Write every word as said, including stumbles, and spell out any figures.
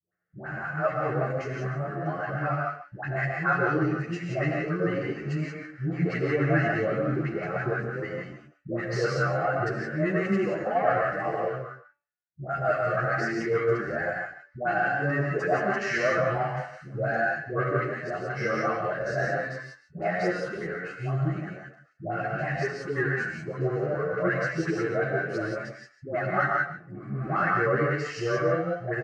When I know that you're number one, and I believe that you can for me, that you, you can demand what you be out with me. And so on. And if you are a follower, uh, perhaps if you go through that, uh, then don't shut off that word, don't shut off that sentence. Cast the spirits on me. Uh, cast the spirits on the Lord, breaks the spirit of those things. Yeah, my, my greatest struggle